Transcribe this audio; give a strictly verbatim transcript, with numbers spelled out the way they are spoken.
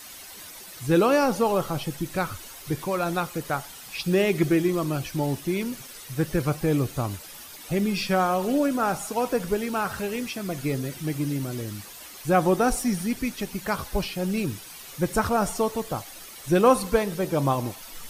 זה לא יעזור לך שתיקח בכל ענף את השני הגבלים המשמעותיים ותבטל אותם. הם יישארו עם העשרות הגבלים האחרים שמגינים עליהם. זה עבודה סיזיפית שתיקח פה שנים, וצריך לעשות אותה. זה לא זבנג וגמרנו.